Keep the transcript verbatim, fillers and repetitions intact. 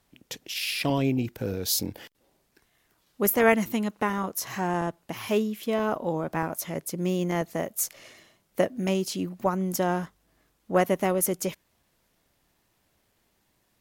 shiny person. Was there anything about her behaviour or about her demeanour that that made you wonder whether there was a difference?